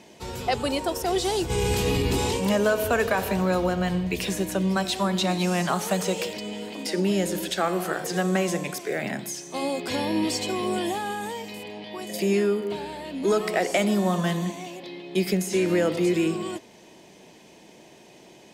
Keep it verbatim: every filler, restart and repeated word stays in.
É bonita ao seu jeito. I love photographing real women because it's a much more genuine, authentic. To me as a photographer, it's an amazing experience. If you look at any woman, you can see real beauty.